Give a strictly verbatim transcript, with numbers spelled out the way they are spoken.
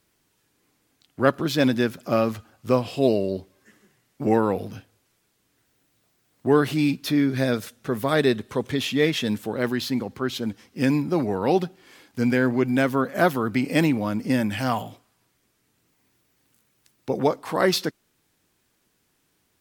representative of the whole world. Were he to have provided propitiation for every single person in the world, then there would never, ever be anyone in hell. But what Christ